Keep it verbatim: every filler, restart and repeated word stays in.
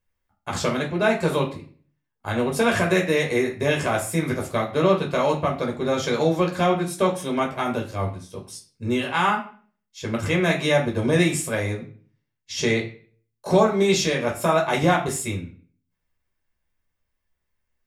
עכשיו, הנקודה היא כזאת. אני רוצה לחדד דרך העשים ודווקא הגדולות, את עוד פעם את הנקודה של overcrowded stocks לעומת undercrowded stocks. נראה שמתחילים להגיע בדומה לישראל, שכל מי שרצה היה בסין,